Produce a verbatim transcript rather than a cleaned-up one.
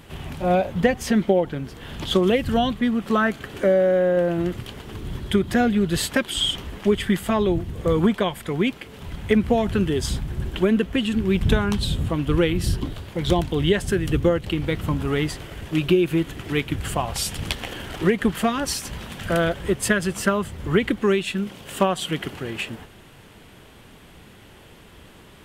Uh, that's important. So later on we would like uh, to tell you the steps which we follow uh, week after week. Important is, when the pigeon returns from the race, for example yesterday the bird came back from the race, we gave it Recup Fast. Recup Fast, uh, it says itself, recuperation, fast recuperation.